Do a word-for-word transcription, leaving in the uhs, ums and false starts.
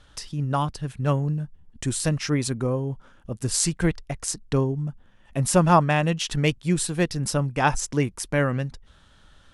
he not have known, two centuries ago, of the secret exit dome, and somehow managed to make use of it in some ghastly experiment?